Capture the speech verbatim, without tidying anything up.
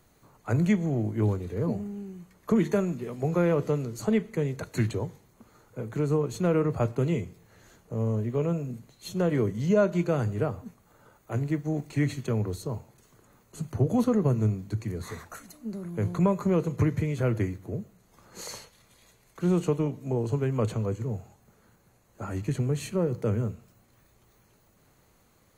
안기부 요원이래요. 음. 그럼 일단 뭔가의 어떤 선입견이 딱 들죠. 그래서 시나리오를 봤더니 어, 이거는 시나리오 이야기가 아니라 안기부 기획실장으로서 무슨 보고서를 받는 느낌이었어요. 그 정도로. 네, 그만큼의 어떤 브리핑이 잘 돼 있고. 그래서 저도 뭐 선배님 마찬가지로 야, 이게 정말 실화였다면